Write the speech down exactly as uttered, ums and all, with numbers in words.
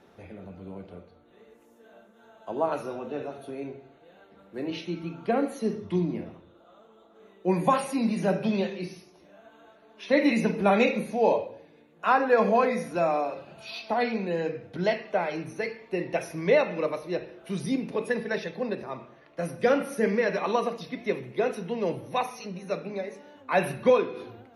der Himmel hat bedeutet. Allah Azza wa Jalla sagt zu ihm, wenn ich dir die ganze Dunya und was in dieser Dunya ist, stell dir diesen Planeten vor, alle Häuser, Steine, Blätter, Insekten, das Meer, Bruder, was wir zu sieben Prozent vielleicht erkundet haben, das ganze Meer, der Allah sagt, ich gebe dir die ganze Dunya und was in dieser Dunya ist, als Gold.